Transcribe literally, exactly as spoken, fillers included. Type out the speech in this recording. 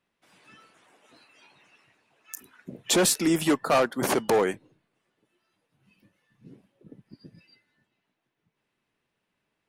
Just leave your card with the boy.